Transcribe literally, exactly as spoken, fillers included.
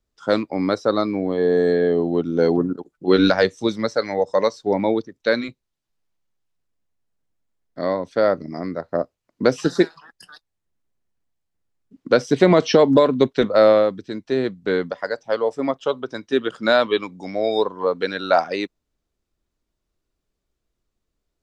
اتخانقوا مثلا و... وال... وال... واللي هيفوز مثلا هو خلاص هو موت التاني. اه فعلا عندك حق. بس في بس في ماتشات برضه بتبقى بتنتهي ب- بحاجات حلوة، وفي ماتشات بتنتهي بخناقة بين الجمهور بين اللعيبة.